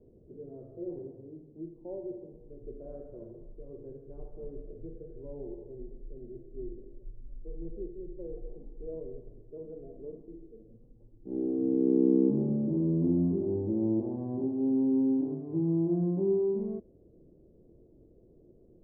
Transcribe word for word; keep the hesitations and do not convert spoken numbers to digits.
Within our family, we, we call this instrument the baritone, shows that it now plays a different role in, in this group. So this is you play some scale and show them that rotation.